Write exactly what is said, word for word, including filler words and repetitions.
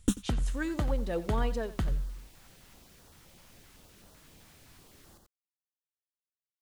She threw the window wide open.